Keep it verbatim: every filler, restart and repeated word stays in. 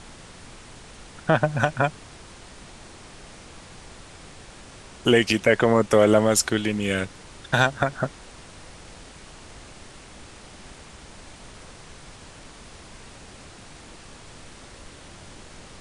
Le quita como toda la masculinidad.